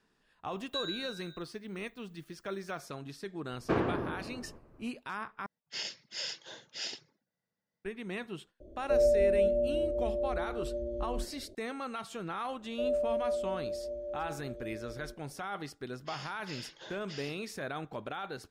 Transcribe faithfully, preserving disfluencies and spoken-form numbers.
Auditorias em procedimentos de fiscalização de segurança de barragens e a empreendimentos para serem incorporados ao Sistema Nacional de Informações. As empresas responsáveis pelas barragens também serão cobradas